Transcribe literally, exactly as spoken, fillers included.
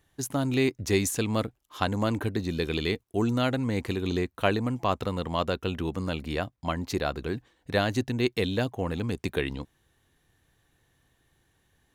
രാജസ്ഥാനിലെ ജയ്സൽമർ, ഹനുമാൻഘട്ട് ജില്ലകളിലെ ഉൾനാടൻ മേഖലകളിലെ കളിമൺ പാത്ര നിർമ്മാതാക്കൾ രൂപം നൽകിയ മൺചിരാതുകൾ രാജ്യത്തിന്റെ എല്ലാ കോണിലും എത്തിക്കഴിഞ്ഞു.